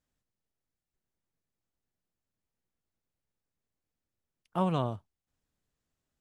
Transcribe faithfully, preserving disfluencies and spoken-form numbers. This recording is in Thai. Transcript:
เอ้าเหรอ